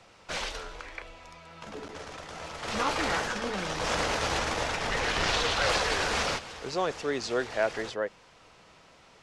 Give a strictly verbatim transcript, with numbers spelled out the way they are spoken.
There's only three Zerg hatcheries right